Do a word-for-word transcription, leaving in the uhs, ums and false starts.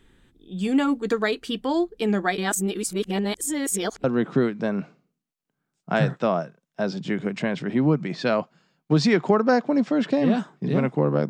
you know the right people in the right house. A recruit than I had thought as a JUCO transfer he would be. So was he a quarterback when he first came? Yeah. He's yeah. been a quarterback.